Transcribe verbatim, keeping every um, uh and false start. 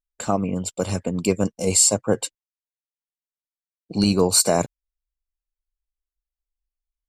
communes but have been given a separate legal status.